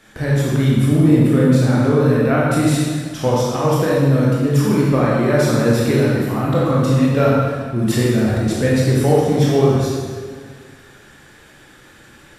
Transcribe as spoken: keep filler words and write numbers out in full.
Patogen fugleinfluenza har nået Antarktis trods afstanden og de naturlige barrierer, som adskiller det fra andre kontinenter, udtaler det spanske forskningsråd.